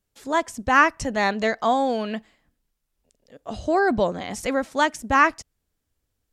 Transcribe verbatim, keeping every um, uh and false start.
reflects back to them their own horribleness. It reflects back to